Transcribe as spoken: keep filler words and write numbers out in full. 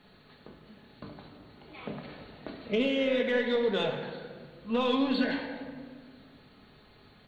Hey, I gotta go to Lowe's.